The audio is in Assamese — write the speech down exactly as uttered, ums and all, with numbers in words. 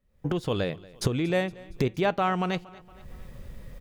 চলে চলিলে তেতিয়া তাৰ মানে